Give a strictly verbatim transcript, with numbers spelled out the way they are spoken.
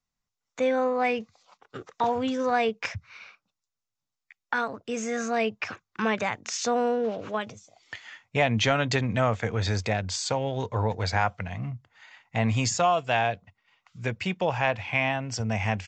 they were like always like, oh, is this like my dad's soul or what is it? Yeah, and Jonah didn't know if it was his dad's soul or what was happening. And he saw that the people had hands and they had